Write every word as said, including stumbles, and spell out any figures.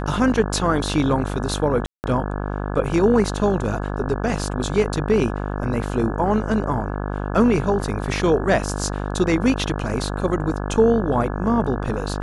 A hundred times she longed for the swallow to stop, but he always told her that the best was yet to be, and they flew on and on, only halting for short rests till they reached a place covered with tall white marble pillars.